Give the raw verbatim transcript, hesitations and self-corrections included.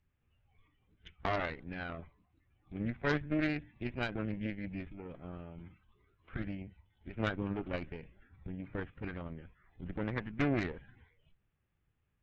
Alright, now, when you first do this, it's not going to give you this little, um, pretty, it's not going to look like that when you first put it on there. What you're going to have to do is,